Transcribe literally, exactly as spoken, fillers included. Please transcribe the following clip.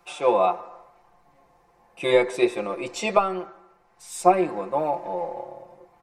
書は旧約聖書の一番最後の